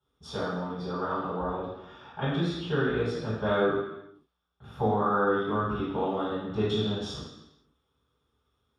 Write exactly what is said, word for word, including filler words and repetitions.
ceremonies around the world. I'm just curious about for your people and indigenous